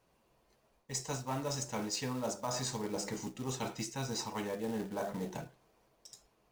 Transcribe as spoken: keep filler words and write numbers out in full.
Estas bandas establecieron las bases sobre las que futuros artistas desarrollarían el black metal.